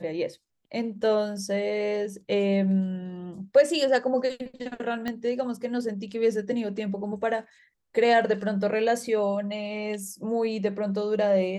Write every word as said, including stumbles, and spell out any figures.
y eso. Entonces, eh, pues sí, o sea, como que yo realmente, digamos que no sentí que hubiese tenido tiempo como para crear de pronto relaciones muy de pronto duraderas.